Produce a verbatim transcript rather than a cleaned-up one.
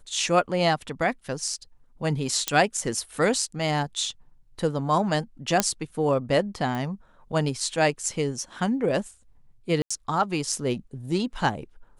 shortly after breakfast, when he strikes his first match, to the moment just before bedtime, when he strikes his hundredth, it is obviously the pipe